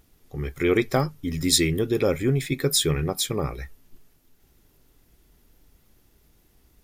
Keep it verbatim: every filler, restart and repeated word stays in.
come priorità il disegno della riunificazione nazionale.